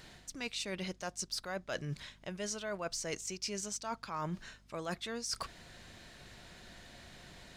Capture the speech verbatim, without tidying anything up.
Make sure to hit that subscribe button and visit our website c t s s dot com for lectures,